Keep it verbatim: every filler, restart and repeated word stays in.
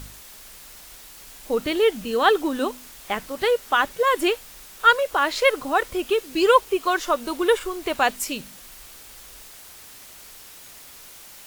হোটেলের দেওয়ালগুলো এতটাই পাতলা যে আমি পাশের ঘর থেকে বিরক্তিকর শব্দগুলো শুনতে পাচ্ছি।